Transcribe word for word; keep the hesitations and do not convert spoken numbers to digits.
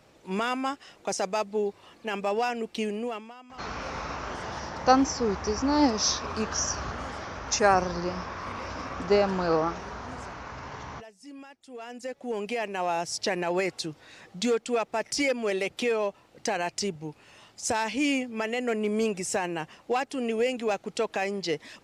Mama kwa sababu number one ukiinua mama. Танцуй, ты знаешь, X Charlie, де мила. Lazima tuanze kuongea na wasichana wetu ndio tuwapatie mwelekeo taratibu. Saa hii maneno ni mingi sana. Watu ni wengi wa kutoka nje.